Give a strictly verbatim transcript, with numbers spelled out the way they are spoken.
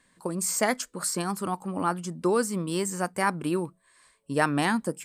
ficou em sete por cento no acumulado de doze meses até abril, e a meta que